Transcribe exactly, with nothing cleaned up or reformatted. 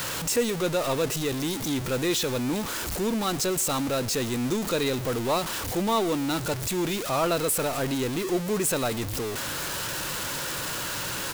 ಮಧ್ಯಯುಗದ ಅವಧಿಯಲ್ಲಿ ಈ ಪ್ರದೇಶವನ್ನು ಕೂರ್ಮಾಂಚಲ್ ಸಾಮ್ರಾಜ್ಯ ಎಂದೂ ಕರೆಯಲ್ಪಡುವ ಕುಮಾವೋನ್ನ ಕತ್ಯೂರಿ ಆಳರಸರ ಅಡಿಯಲ್ಲಿ ಒಗ್ಗೂಡಿಸಲಾಗಿತ್ತು.